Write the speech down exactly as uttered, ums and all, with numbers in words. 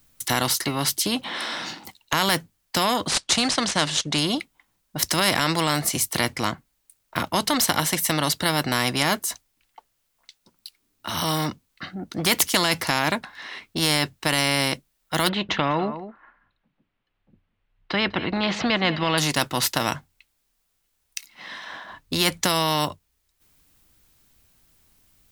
starostlivosti, ale to, s čím som sa vždy v tvojej ambulancii stretla. A o tom sa asi chcem rozprávať najviac. Uh, detský lekár je pre rodičov, to je nesmierne dôležitá postava. Je to